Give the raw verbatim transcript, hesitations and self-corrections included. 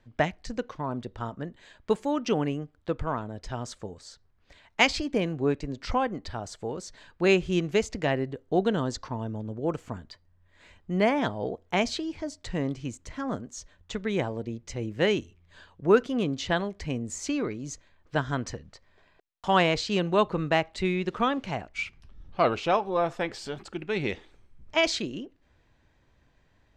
back to the crime department before joining the Piranha Task Force. Ashy then worked in the Trident Task Force, where he investigated organised crime on the waterfront. Now, Ashy has turned his talents to reality T V, working in Channel ten's series The Hunted. Hi Ashy, and welcome back to the Crime Couch. Hi Rochelle, uh, thanks, uh, it's good to be here. Ashy,